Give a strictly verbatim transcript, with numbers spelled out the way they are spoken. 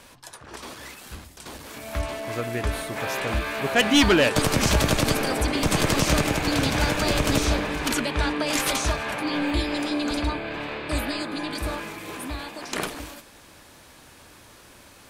За дверью, сука, стоит. Выходи, блядь!